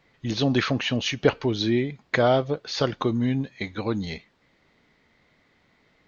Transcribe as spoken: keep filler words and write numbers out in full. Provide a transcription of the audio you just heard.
Ils ont des fonctions superposées: cave, salle commune et grenier.